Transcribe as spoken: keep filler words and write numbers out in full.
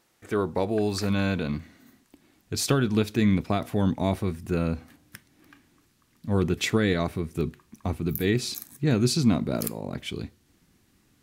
There were bubbles in it, and it started lifting the platform off of the, or the tray off of the off of the base. Yeah, this is not bad at all, actually.